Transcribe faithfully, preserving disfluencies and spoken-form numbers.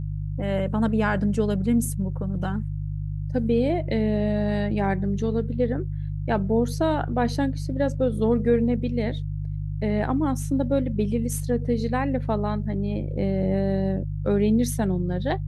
Ee, bana bir yardımcı olabilir misin bu konuda? Tabii e, yardımcı olabilirim. Ya borsa başlangıçta biraz böyle zor görünebilir. E, ama aslında böyle belirli stratejilerle falan hani e, öğrenirsen onları